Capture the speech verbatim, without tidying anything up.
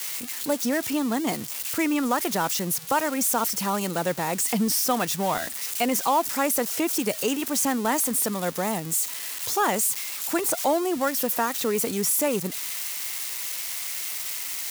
Like European linen, premium luggage options, buttery soft Italian leather bags, and so much more. And is all priced at fifty to eighty percent less than similar brands. Plus, Quince only works with factories that use safe and